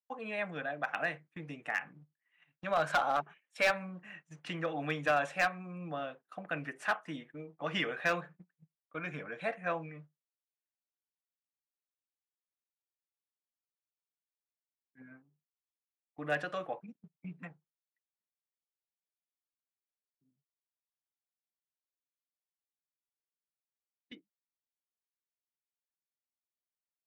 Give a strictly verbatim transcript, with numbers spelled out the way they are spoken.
Như em vừa nãy bảo đây, phim tình cảm. Nhưng mà sợ xem trình độ của mình giờ xem mà không cần Việt sắp thì có hiểu được không? Có được hiểu được hết không? Ừm. Cuộc đời cho tôi quả quýt.